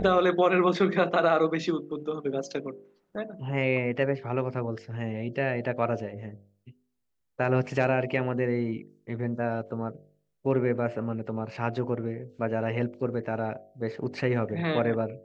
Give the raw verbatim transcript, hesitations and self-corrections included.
তাহলে পরের বছর তারা আরো বেশি উদ্বুদ্ধ হবে কাজটা করতে, তাই না? হ্যাঁ, এটা বেশ ভালো কথা বলছো। হ্যাঁ, এটা এটা করা যায়। হ্যাঁ, তাহলে হচ্ছে যারা আর কি আমাদের এই ইভেন্টটা তোমার করবে বা মানে তোমার সাহায্য করবে বা যারা হেল্প করবে তারা বেশ উৎসাহী হবে হ্যাঁ, পরের বার